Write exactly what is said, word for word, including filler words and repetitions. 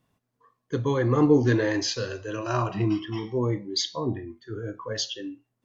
The boy mumbled an answer that allowed him to avoid responding to her question.